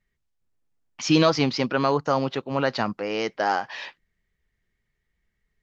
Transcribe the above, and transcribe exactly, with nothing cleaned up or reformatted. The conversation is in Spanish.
Sí, no, siem- siempre me ha gustado mucho como la champeta.